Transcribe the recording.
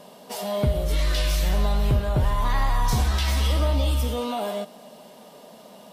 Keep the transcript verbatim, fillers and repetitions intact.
Hey, mama, you know I, you gon' need to do more than